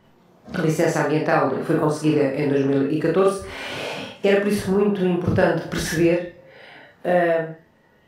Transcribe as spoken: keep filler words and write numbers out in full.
A licença ambiental foi conseguida em dois mil e catorze. Era por isso muito importante perceber uh,